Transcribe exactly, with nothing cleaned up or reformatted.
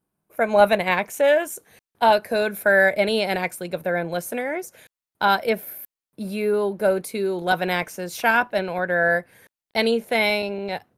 from Love and Axis, uh, code for any N X League of Their Own listeners. Uh, if you go to Love and Axis shop and order anything